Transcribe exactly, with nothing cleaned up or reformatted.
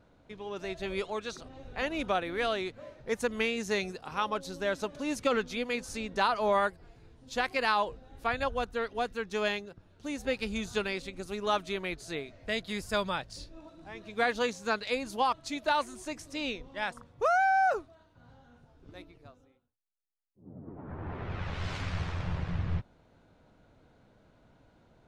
People with H I V or just anybody, really. It's amazing how much is there. So please go to G M H C dot org, check it out, find out what they're what they're doing. Please make a huge donation because we love G M H C. Thank you so much. And congratulations on AIDS Walk two thousand sixteen. Yes. Woo! Thank you, Kelsey.